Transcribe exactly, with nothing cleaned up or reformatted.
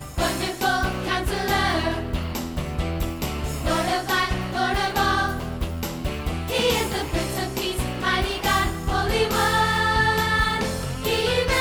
Wonderful Counselor, Lord of light, Lord of all. He is the Prince of Peace, mighty God, Holy One.